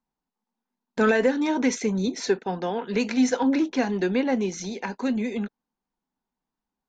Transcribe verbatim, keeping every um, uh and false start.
Dans la dernière décennie, cependant, l'Église anglicane de Mélanésie a connu une